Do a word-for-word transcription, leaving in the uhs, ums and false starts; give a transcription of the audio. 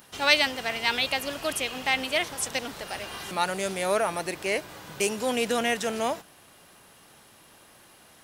সবাই জানতে পারে যে আমরা এই কাজগুলো করছি এবং তার নিজেরা সচেতন হতে পারে। মাননীয় মেয়র আমাদেরকে ডেঙ্গু নিধনের জন্য